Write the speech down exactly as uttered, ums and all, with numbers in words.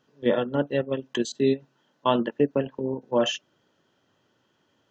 We are not able to see all the people who watched.